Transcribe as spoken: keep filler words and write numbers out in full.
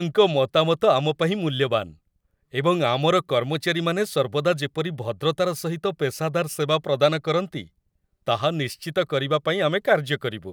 ଙ୍କ ମତାମତ ଆମ ପାଇଁ ମୂଲ୍ୟବାନ, ଏବଂ ଆମର କର୍ମଚାରୀମାନେ ସର୍ବଦା ଯେପରି ଭଦ୍ରତାର ସହିତ ପେସାଦାର ସେବା ପ୍ରଦାନ କରନ୍ତି, ତାହା ନିଶ୍ଚିତ କରିବା ପାଇଁ ଆମେ କାର୍ଯ୍ୟ କରିବୁ।